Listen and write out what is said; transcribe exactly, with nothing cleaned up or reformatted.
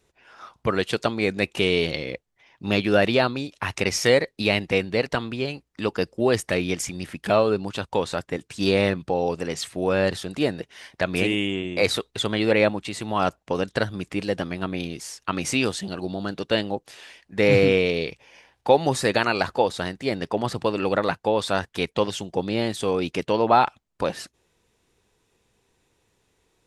por el hecho también de que me ayudaría a mí a crecer y a entender también lo que cuesta y el significado de muchas cosas, del tiempo, del esfuerzo, ¿entiendes? También Sí, eso, eso me ayudaría muchísimo a poder transmitirle también a mis, a mis hijos, si en algún momento tengo, de cómo se ganan las cosas, ¿entiendes? Cómo se pueden lograr las cosas, que todo es un comienzo y que todo va, pues